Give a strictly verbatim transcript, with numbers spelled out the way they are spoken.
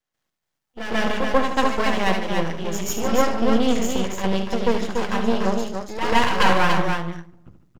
La respuesta fue negativa y decidió unirse al equipo de sus amigos La Habana.